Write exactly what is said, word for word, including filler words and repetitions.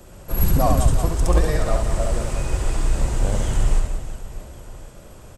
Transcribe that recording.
No, put, put it in.